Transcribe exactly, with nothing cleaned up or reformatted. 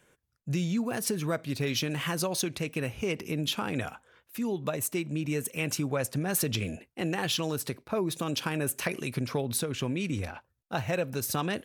The U S's reputation has also taken a hit in China, fueled by state media's anti-West messaging and nationalistic posts on China's tightly controlled social media. Ahead of the summit,